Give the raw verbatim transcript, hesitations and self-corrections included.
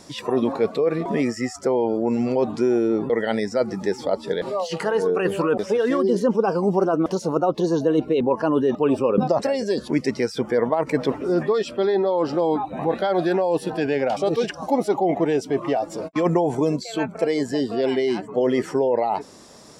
Și producători, nu există un mod organizat de desfacere. Și care sunt prețurile? Păi eu, de exemplu, dacă cumpăr de trebuie să vă dau treizeci de lei pe borcanul de polifloră. Da, treizeci. Uite-te, supermarketul. doisprezece lei nouăzeci și nouă, borcanul de nouă sute de grame. Și atunci cum să concurezi pe piață? Eu nu vând sub treizeci de lei poliflora.